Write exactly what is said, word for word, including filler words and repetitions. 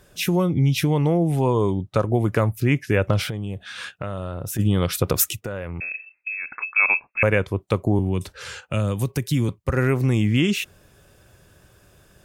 Ничего, ничего нового, торговый конфликт и отношения э, Соединенных Штатов с Китаем говорят вот такую вот, э, вот такие вот прорывные вещи.